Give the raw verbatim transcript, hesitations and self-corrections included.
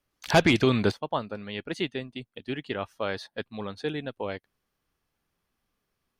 Häbitundes vabandan meie presidendi ja Türgi rahva ees, et mul on selline poeg.